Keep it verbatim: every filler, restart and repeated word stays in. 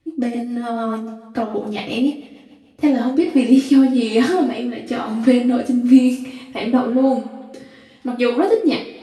bên ờ, câu lạc bộ nhảy. Thế là không biết vì lý do gì á mà em lại chọn bên nội sinh viên, thì em đậu luôn. Mặc dù rất thích nhạc